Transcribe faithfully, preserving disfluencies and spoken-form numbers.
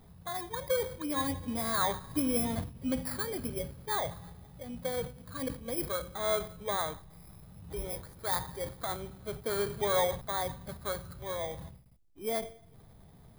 I wonder if we aren't now seeing maternity itself in the kind of labor of love being extracted from the third world by the first world. Yet,